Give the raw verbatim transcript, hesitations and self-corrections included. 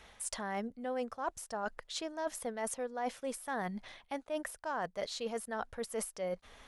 This time, knowing Klopstock, she loves him as her lively son, and thanks God that she has not persisted.